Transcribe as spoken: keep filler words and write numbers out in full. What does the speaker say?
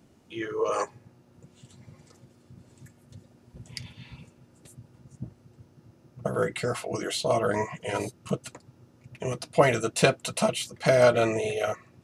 you uh, are very careful with your soldering and put the, you want the point of the tip to touch the pad and the uh,